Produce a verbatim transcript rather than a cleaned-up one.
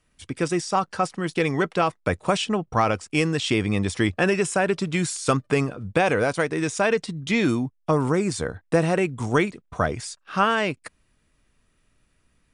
because they saw customers getting ripped off by questionable products in the shaving industry, and they decided to do something better. That's right, they decided to do a razor that had a great price, high